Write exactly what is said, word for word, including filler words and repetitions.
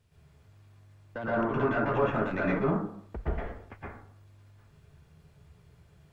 దాన్ని ముట్టుకుంటే ఎంత పోషణ వచ్చిందా నీకు?